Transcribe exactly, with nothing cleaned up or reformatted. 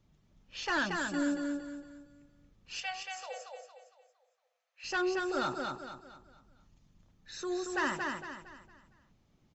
上司，申诉，声色，疏散。